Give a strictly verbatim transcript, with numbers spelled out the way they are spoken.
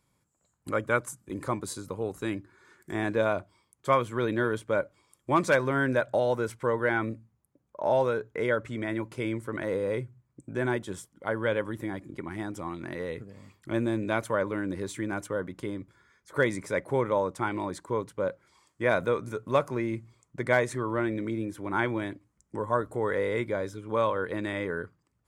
Like that encompasses the whole thing. And uh, so I was really nervous. But once I learned that all this program, all the A R P manual came from A A, then I just I read everything I can get my hands on in A A. Okay. And then that's where I learned the history, and that's where I became – it's crazy because I quote it all the time, all these quotes. But, yeah, the, the, luckily the guys who were running the meetings when I went were hardcore A A guys as well, or N A or